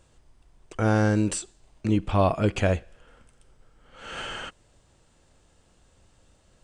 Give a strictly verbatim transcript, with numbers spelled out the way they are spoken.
And new part, okay.